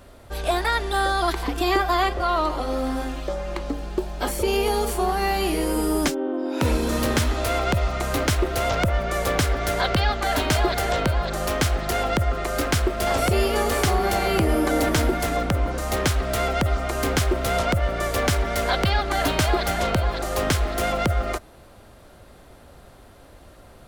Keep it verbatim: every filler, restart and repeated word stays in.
And I know I can't let go. I feel for you. I feel for you. I feel for you. I feel for you.